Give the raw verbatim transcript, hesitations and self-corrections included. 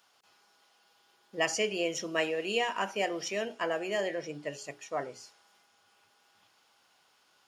La serie en su mayoría hace alusión a la vida de los intersexuales.